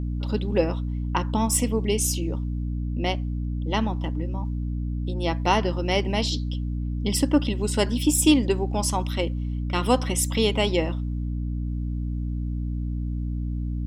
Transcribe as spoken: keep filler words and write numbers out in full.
votre douleur, à panser vos blessures. Mais, lamentablement, il n'y a pas de remède magique. Il se peut qu'il vous soit difficile de vous concentrer, car votre esprit est ailleurs.